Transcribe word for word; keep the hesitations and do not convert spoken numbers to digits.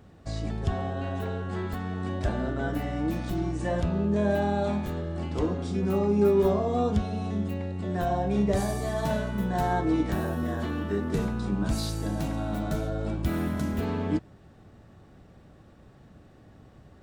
玉ねぎ刻んだ時のように涙が涙が出てきました。